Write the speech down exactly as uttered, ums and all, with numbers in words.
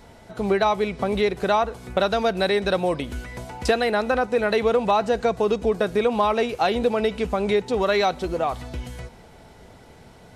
விழாவில் பங்கேற்கிறார் பிரதமர் நரேந்திர மோடி. சென்னை நந்தனத்தில் நடைபெறும் பாஜக பொதுக்கூட்டத்திலும் மாலை ஐந்து மணிக்கு பங்கேற்று உரையாற்றுகிறார்.